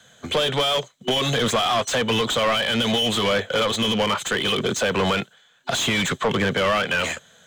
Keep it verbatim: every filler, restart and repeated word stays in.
Played well, won. It was like, our oh, table looks all right, and then Wolves away. That was another one after it. You looked at the table and went, that's huge, we're probably going to be all right now. Yeah.